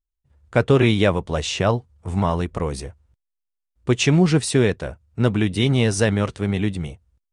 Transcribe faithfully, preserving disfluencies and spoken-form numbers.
которые я воплощал в малой прозе. Почему же все это наблюдение за мертвыми людьми?